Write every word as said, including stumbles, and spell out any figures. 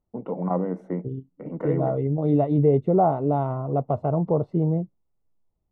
Punto. Una vez, sí, Sí, es sí, la increíble. vimos y, la, y de hecho la, la, la pasaron por cine